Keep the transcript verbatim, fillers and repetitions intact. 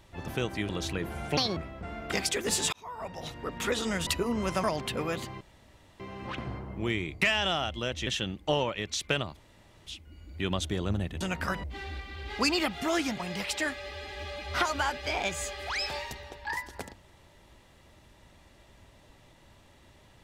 with the filthy uselessly fling. Dexter, this is horrible. We're prisoners tuned with a moral to it. We cannot let you or its spin-offs. You must be eliminated. In a cart. We need a brilliant one, Dexter. How about this?